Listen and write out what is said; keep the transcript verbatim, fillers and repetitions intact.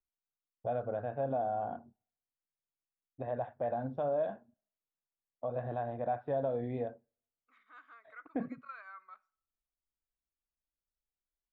Claro, pero es desde la, desde la esperanza de, o desde la desgracia de lo vivido. Creo que un poquito de ambas.